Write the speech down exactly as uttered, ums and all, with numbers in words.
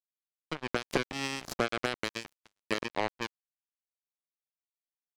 Eventually, Spider-Man managed to get it off him.